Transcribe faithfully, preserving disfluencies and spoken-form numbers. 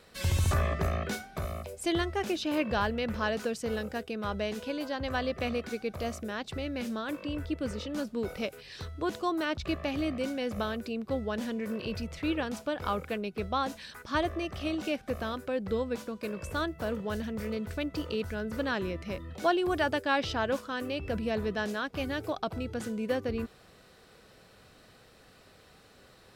श्रीलंका के शहर गाल में भारत और श्रीलंका के माबैन खेले जाने वाले पहले क्रिकेट टेस्ट मैच में मेहमान टीम की पोजीशन मजबूत है। बुध को मैच के पहले दिन मेजबान टीम को एक सौ तिरासी रन्स पर आउट करने के बाद भारत ने खेल के इख्तिताम पर दो विकेटों के नुकसान पर एक सौ अट्ठाईस रन्स बना लिए थे। बॉलीवुड अदाकार शाहरुख खान ने कभी अलविदा ना कहना को अपनी पसंदीदा तरीन